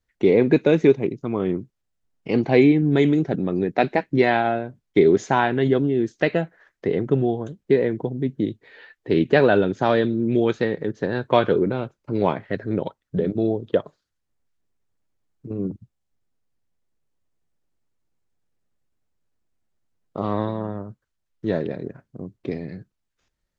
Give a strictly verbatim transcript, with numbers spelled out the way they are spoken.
Kiểu em cứ tới siêu thị xong rồi em thấy mấy miếng thịt mà người ta cắt da kiểu size nó giống như steak á, thì em cứ mua thôi chứ em cũng không biết gì. Thì chắc là lần sau em mua sẽ em sẽ coi thử nó thân ngoài hay thân nội để mua chọn. Ừ. À, dạ dạ dạ, ok.